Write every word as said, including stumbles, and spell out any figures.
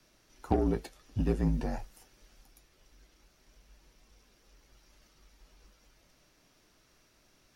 Call it living death.